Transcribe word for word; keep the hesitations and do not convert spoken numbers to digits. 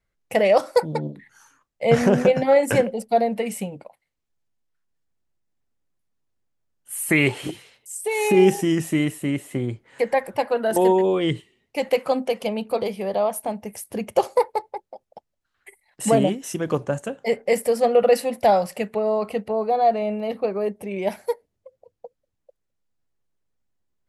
creo, Mm. en mil novecientos cuarenta y cinco. Sí, Sí, sí, sí, sí, sí, sí. ¿qué te, te acuerdas que te, Uy, que te conté que mi colegio era bastante estricto? Bueno, sí, sí me contaste. e- estos son los resultados que puedo, que puedo ganar en el juego de trivia.